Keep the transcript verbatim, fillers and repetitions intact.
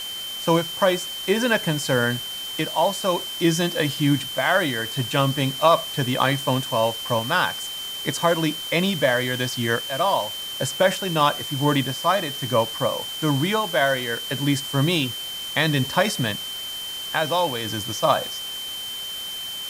So if price isn't a concern, it also isn't a huge barrier to jumping up to the iPhone twelve Pro Max. It's hardly any barrier this year at all, especially not if you've already decided to go Pro. The real barrier, at least for me, and enticement, as always, is the size.